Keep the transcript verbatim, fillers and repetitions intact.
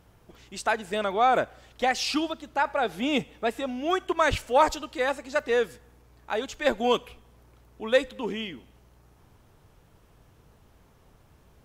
está dizendo agora que a chuva que está para vir vai ser muito mais forte do que essa que já teve. Aí eu te pergunto, o leito do rio,